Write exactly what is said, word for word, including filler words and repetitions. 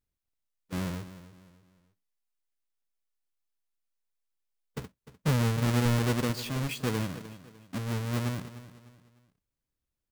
Biraz şeymiş de ben